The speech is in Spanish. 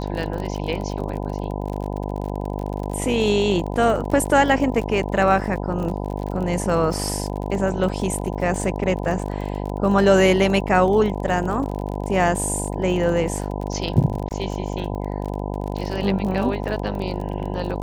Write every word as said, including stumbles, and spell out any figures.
venezolanos de silencio o algo así. Sí, to- pues toda la gente que trabaja con, con esos, esas logísticas secretas, como lo del M K Ultra, ¿no? Si has leído de eso. Sí, sí, sí, sí. Eso del uh-huh. M K Ultra también una locura.